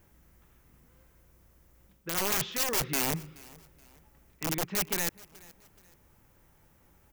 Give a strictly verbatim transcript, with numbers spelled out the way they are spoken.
that I want to share with you, and you can take it as